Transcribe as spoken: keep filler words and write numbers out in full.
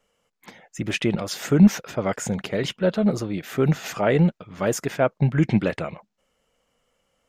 Sie bestehen aus fünf verwachsenen Kelchblättern sowie fünf freien, weiß gefärbten Blütenblättern.